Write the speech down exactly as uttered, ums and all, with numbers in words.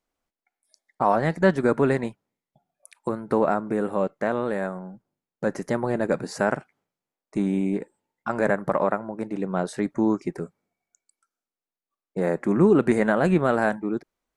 Awalnya kita juga boleh nih untuk ambil hotel yang budgetnya mungkin agak besar di anggaran per orang mungkin di lima ratus ribu gitu. Ya dulu lebih enak lagi malahan dulu tuh